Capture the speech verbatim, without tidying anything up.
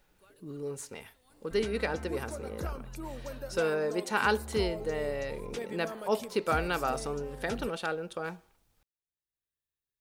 ingen snö. Och det är ju inte alltid vi har snö i Danmark. Så vi tar alltid, när upp till barnen var sån femton års åldern tror jag.